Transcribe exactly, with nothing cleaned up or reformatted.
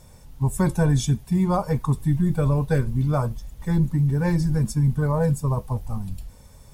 L'offerta ricettiva è costituita da hotel, villaggi, camping e residence ed in prevalenza da appartamenti.